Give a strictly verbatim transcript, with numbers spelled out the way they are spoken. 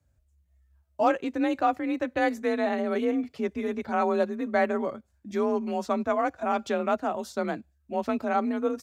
और इतना ही काफी नहीं था, टैक्स दे रहे हैं भैया, खेती वेती खराब हो जाती थी, बैटर जो मौसम था बड़ा खराब चल रहा था उस समय, मौसम खराब नहीं होता